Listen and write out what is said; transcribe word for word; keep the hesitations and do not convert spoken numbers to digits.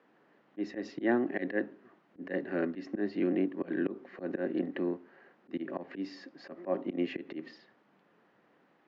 Missus Yang added that her business unit will look further into the office's support initiatives.